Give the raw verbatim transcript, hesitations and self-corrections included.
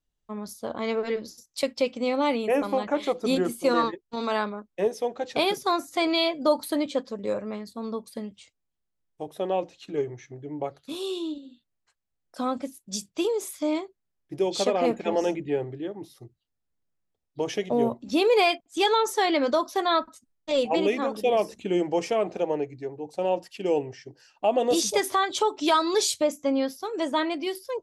olması. Hani böyle çok çekiniyorlar ya En son insanlar. kaç hatırlıyorsun Diyetisyen Elif? olmama rağmen. En son kaç En hatırlıyorsun? son sene doksan üç hatırlıyorum. En son doksan üç. doksan altı kiloymuşum. Dün baktım. Hii, kanka ciddi misin? Bir de o kadar Şaka antrenmana yapıyorsun. gidiyorum biliyor musun? Boşa gidiyorum. O yemin et, yalan söyleme. doksan altı değil. Beni Vallahi doksan altı kandırıyorsun. kiloyum. Boşa antrenmana gidiyorum. doksan altı kilo olmuşum. Ama nasıl İşte sen çok yanlış besleniyorsun ve zannediyorsun